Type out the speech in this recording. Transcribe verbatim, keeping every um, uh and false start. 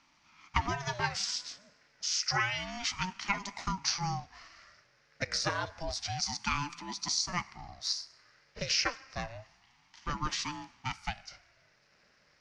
And one of the most strange and countercultural examples Jesus gave to his disciples, he showed them by washing their feet.